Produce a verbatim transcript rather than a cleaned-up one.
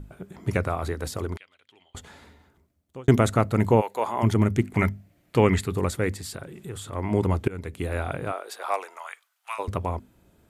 mikä tämä asia tässä oli, mikä meidät lumous. Toisinpäin katsoa, niin K K on semmoinen pikkuinen toimisto tuolla Sveitsissä, jossa on muutama työntekijä ja, ja se hallinnoi valtavaa